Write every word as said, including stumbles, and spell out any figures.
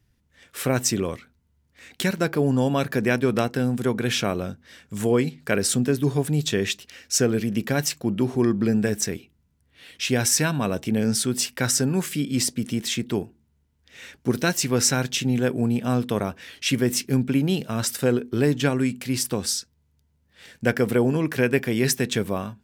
Fraților, chiar dacă un om ar cădea deodată în vreo greșeală, voi, care sunteți duhovnicești, să-l ridicați cu duhul blândeței. Și ia seama la tine însuți ca să nu fii ispitit și tu. Purtați-vă sarcinile unii altora și veți împlini astfel legea lui Hristos. Dacă vreunul crede că este ceva,